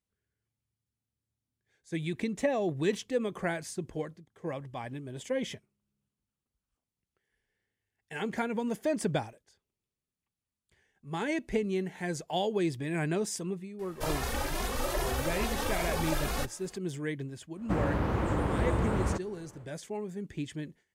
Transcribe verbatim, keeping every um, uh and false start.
So you can tell which Democrats support the corrupt Biden administration. And I'm kind of on the fence about it. My opinion has always been, and I know some of you are, are ready to shout at me that the system is rigged and this wouldn't work. My opinion still is the best form of impeachment